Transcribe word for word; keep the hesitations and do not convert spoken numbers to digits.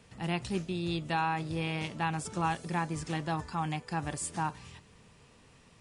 Rekli bi da je danas grad izgledao kao neka vrsta